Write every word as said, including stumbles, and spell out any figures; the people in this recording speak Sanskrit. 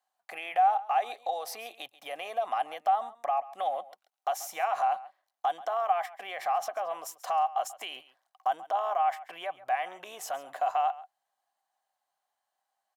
क्रीडा आई ओ सी इत्यनेन मान्यतां प्राप्नोत्। अस्याः अन्ताराष्ट्रियशासकसंस्था अस्ति अन्ताराष्ट्रियब्याण्डी संघः।